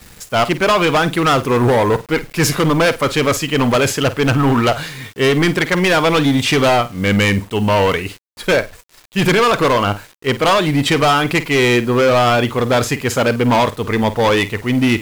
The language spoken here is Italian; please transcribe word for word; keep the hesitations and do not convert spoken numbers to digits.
Stark, che però aveva anche un altro ruolo, perché secondo me faceva sì che non valesse la pena nulla, e mentre camminavano gli diceva Memento Mori, cioè gli teneva la corona, e però gli diceva anche che doveva ricordarsi che sarebbe morto prima o poi, che quindi